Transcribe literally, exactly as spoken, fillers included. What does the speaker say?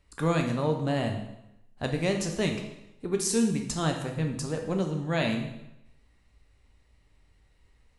Growing an old man, I began to think it would soon be time for him to let one of them reign.